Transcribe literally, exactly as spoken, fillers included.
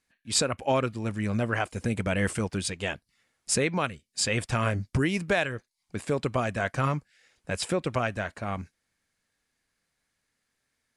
You set up auto delivery, you'll never have to think about air filters again. Save money, save time, breathe better with filter by dot com. That's filter by dot com.